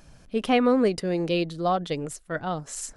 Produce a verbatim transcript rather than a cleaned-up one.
He came only to engage lodgings for us.